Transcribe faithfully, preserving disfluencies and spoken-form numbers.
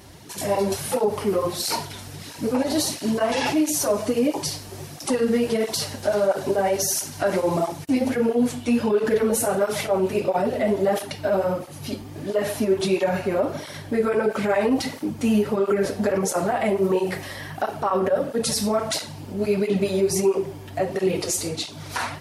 and four cloves. We're going to just lightly saute it till we get a nice aroma. We've removed the whole garam masala from the oil and left a few, left few jeera here. We're going to grind the whole garam masala and make a powder, which is what we will be using at the later stage.